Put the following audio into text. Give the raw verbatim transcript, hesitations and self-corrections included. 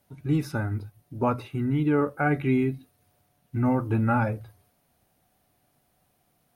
listened, but he neither agreed nor denied.